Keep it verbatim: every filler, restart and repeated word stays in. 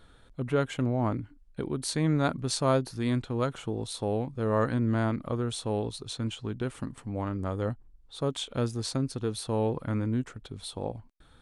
Objection one. It would seem that besides the intellectual soul, there are in man other souls essentially different from one another, such as the sensitive soul and the nutritive soul.